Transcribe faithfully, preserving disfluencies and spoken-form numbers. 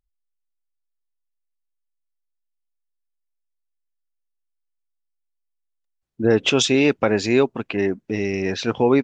De hecho, sí, parecido porque eh, es el hobby